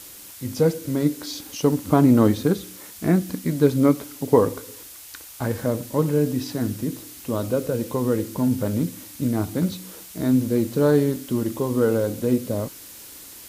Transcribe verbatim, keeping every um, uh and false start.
It just makes some funny noises and it does not work. I have already sent it to a data recovery company in Athens and they try to recover data.